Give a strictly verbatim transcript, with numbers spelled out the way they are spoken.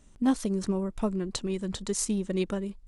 Nothing is more repugnant to me than to deceive anybody.